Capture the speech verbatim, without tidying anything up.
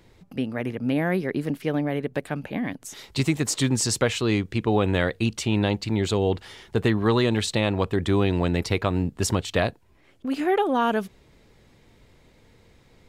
being ready to marry or even feeling ready to become parents. Do you think that students, especially people when they're eighteen, nineteen years old, that they really understand what they're doing when they take on this much debt? We heard a lot of